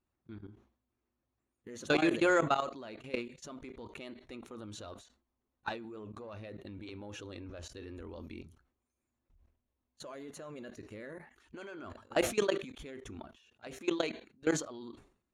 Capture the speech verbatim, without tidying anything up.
Mm-hmm. So you're, you're about like, hey, some people can't think for themselves. I will go ahead and be emotionally invested in their well-being. So are you telling me not to care? No, no, no. I feel like you care too much. I feel like there's a